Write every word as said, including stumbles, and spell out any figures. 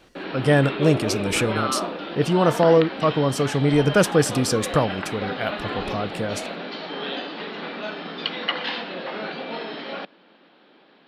Again, link is in the show notes. If you want to follow Puckle on social media, the best place to do so is probably Twitter, at Puckle Podcast.